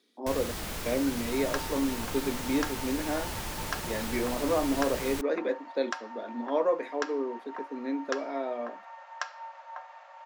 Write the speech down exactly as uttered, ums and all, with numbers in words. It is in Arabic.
مهارة ده، فاهم؟ إن هي أصلًا جزء كبير منها يعني بيبقى معتمد على المهارة، هي دلوقتي بقت مختلفة بقى المهارة بيحاولوا فكرة إن أنت بقى